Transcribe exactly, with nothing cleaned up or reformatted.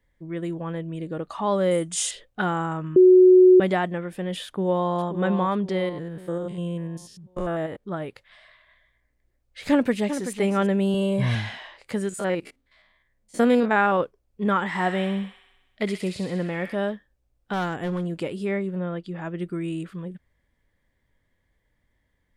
really wanted me to go to college. Um, my dad never finished school. My mom did in the Philippines, but like she kind of projects this thing onto me because it's like something about not having education in America, uh, and when you get here, even though like you have a degree from like